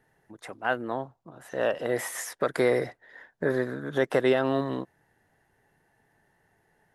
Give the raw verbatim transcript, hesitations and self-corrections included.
mucho más, ¿no? O sea, es porque eh, requerían un